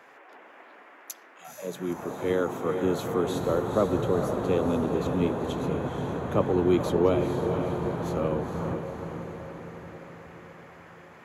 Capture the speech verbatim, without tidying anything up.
As we prepare for his first start, probably towards the tail end of this meet, which is a couple of weeks away. So